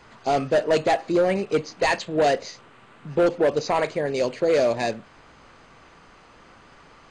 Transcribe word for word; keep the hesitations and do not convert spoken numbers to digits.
Um, but like that feeling, it's that's what both well the Sonic here and the Ultreo have